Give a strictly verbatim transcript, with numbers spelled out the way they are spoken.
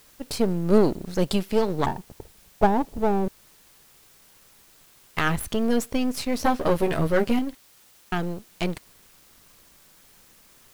to move, like you feel less. That's when asking those things to yourself over and over again, um, and